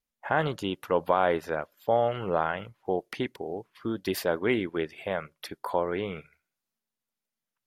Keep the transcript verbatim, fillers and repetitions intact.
Hannity provides a phone line for people who disagree with him to call in.